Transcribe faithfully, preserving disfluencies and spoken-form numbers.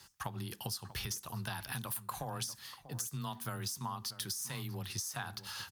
probably also pissed on that. And of course, it's not very smart to say what he said,